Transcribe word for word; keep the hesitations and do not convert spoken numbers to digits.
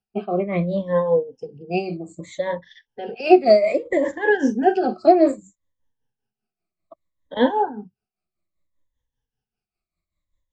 في حوالين عينيها وفي الجناب وفي وشها. طب ايه ده؟ ايه ده؟ خرز نازله بخرز. اه.